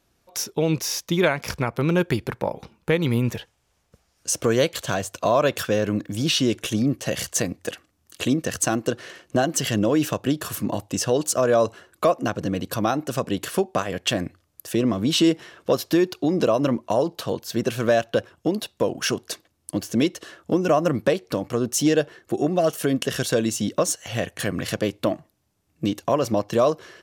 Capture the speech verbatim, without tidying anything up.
und direkt neben einem Biberbau. Benny Minder. Das Projekt heisst Aarequerung Vigie Cleantech Center. Cleantech Center nennt sich eine neue Fabrik auf dem Attis-Holz-Areal, gerade neben der Medikamentenfabrik von Biogen. Die Firma Vigie will dort unter anderem Altholz wiederverwerten und Bauschutt. Und damit unter anderem Beton produzieren, der umweltfreundlicher sein soll als herkömmlicher Beton. Nicht alles Material